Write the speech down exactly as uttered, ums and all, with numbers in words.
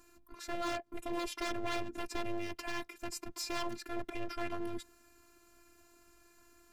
Looks a lot. We can all start a run. That's enemy attack. That's the cell. He's gonna penetrate on those.